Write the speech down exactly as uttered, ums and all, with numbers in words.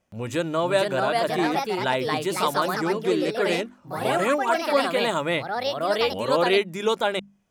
म्हज्या नव्या घराखातीर लायटीचें सामान घेवंक गेल्लेकडेन बरें वांटेपण केलें हावें. बरो रेट दिलो ताणें.